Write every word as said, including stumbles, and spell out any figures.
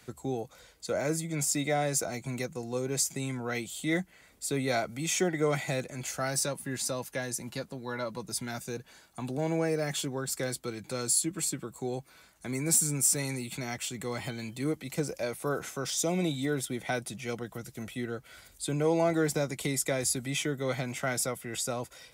cool. So as you can see, guys, I can get the Lotus theme right here. So yeah, be sure to go ahead and try this out for yourself, guys, and get the word out about this method. I'm blown away it actually works, guys, but it does. Super, super cool. I mean, this is insane that you can actually go ahead and do it, because for, for so many years we've had to jailbreak with the computer. So no longer is that the case, guys. So be sure to go ahead and try this out for yourself.